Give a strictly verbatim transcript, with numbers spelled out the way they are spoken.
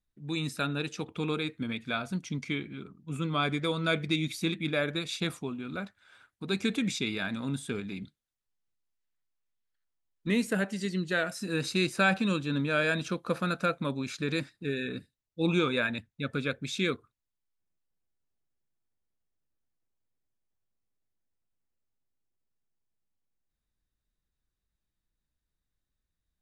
Bu insanları çok tolere etmemek lazım. Çünkü e, uzun vadede onlar bir de yükselip ileride şef oluyorlar. Bu da kötü bir şey yani, onu söyleyeyim. Neyse Haticeciğim, ca- e, şey sakin ol canım ya, yani çok kafana takma bu işleri. E, oluyor yani, yapacak bir şey yok.